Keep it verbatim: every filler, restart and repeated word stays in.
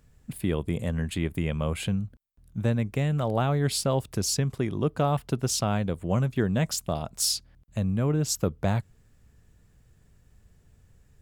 Feel the energy of the emotion. Then again, allow yourself to simply look off to the side of one of your next thoughts and notice the back